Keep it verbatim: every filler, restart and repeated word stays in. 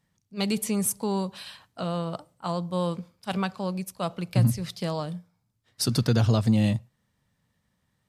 medicínsku uh, alebo farmakologickú aplikáciu mm. v tele. Sú to teda hlavne